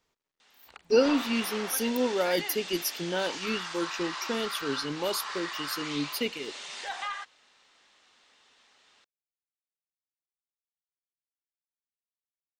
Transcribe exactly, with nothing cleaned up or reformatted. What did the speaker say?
Those using single-ride tickets cannot use virtual transfers and must purchase a new ticket.